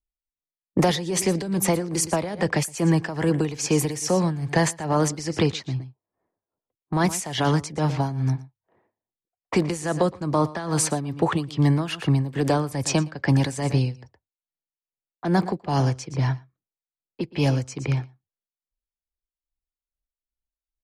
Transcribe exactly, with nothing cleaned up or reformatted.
Даже если в доме царил беспорядок, а стенные ковры были все изрисованы, ты оставалась безупречной. Мать сажала тебя в ванну. Ты беззаботно болтала своими пухленькими ножками и наблюдала за тем, как они розовеют. Она купала тебя и пела тебе.